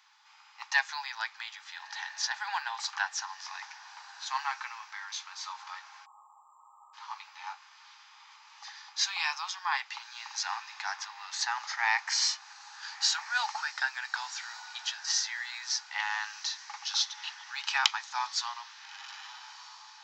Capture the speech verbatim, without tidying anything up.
It definitely, like, made you feel tense. Everyone knows what that sounds like. So I'm not going to embarrass myself by humming that. So yeah, those are my opinions on the Godzilla soundtracks. So real quick, I'm going to go through each of the series and just recap my thoughts on them.